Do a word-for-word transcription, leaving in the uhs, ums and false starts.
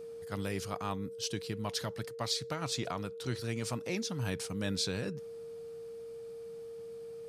kan leveren aan een stukje maatschappelijke participatie, aan het terugdringen van eenzaamheid van mensen. Hè.